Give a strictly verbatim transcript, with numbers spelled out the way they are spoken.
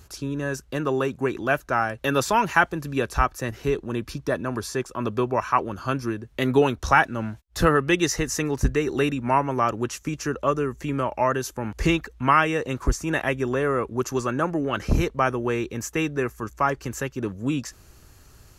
Martinez and the late great Left Eye, and the song happened to be a top ten hit when it peaked at number six on the Billboard Hot one hundred and going platinum, to her biggest hit single to date, Lady Marmalade, which featured other female artists from Pink, Maya, and Christina Aguilera, which was a number one hit, by the way, and stayed there for five consecutive weeks.